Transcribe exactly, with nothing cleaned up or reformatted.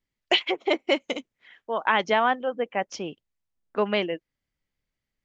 O allá van los de caché, comelos.